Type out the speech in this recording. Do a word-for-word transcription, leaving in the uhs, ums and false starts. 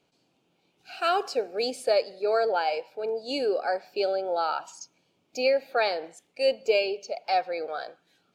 How to reset your life when you are feeling lost. Dear friends, good day to everyone.